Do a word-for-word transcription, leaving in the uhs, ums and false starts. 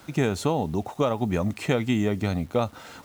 이렇게 해서 놓고 가라고 명쾌하게 이야기하니까